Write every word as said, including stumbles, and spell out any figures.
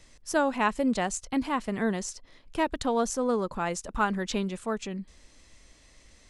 So, half in jest and half in earnest, Capitola soliloquized upon her change of fortune.